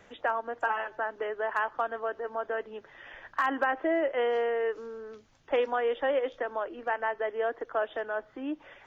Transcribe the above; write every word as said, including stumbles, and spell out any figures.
هجدهم فرزند به ازای هر خانواده ما داریم. البته پیمایش‌های اجتماعی و نظریات کارشناسی